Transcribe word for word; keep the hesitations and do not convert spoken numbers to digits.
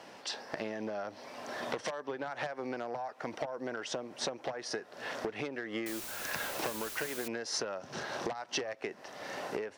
and uh, preferably not have them in a locked compartment or some some place that would hinder you from retrieving this uh, life jacket if